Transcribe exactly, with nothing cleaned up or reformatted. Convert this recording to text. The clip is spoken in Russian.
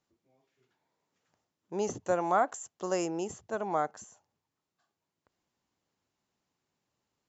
мистер макс плей мистер макс